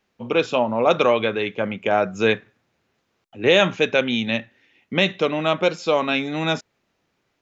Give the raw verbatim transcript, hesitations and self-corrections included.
sono la droga dei kamikaze. Le anfetamine mettono una persona in una